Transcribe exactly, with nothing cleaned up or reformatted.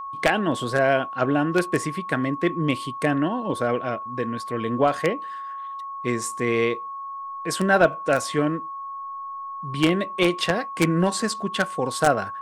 mexicanos, o sea, hablando específicamente mexicano, o sea, a- de nuestro lenguaje, este, es una adaptación bien hecha que no se escucha forzada.